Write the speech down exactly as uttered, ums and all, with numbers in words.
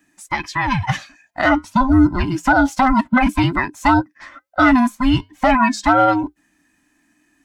That's right. Absolutely. So I'll start with my favorite. So, honestly, Fair and Strong